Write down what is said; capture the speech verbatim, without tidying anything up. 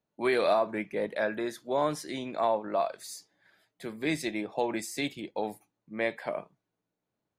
We are obligated at least once in our lives to visit the holy city of Mecca.